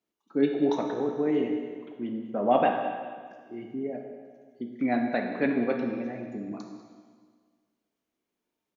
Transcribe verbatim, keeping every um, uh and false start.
เฮ้ยกูขอโทษเว้ยวินแบบว่าแบบไอ้เหี้ยอีกงานแต่งเพื่อนกูก็ทิ้งไม่ได้จริงๆว่ะ